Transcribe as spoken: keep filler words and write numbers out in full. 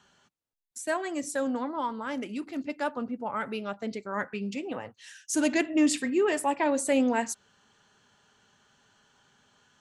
Selling is so normal online that you can pick up when people aren't being authentic or aren't being genuine. So the good news for you is, like I was saying last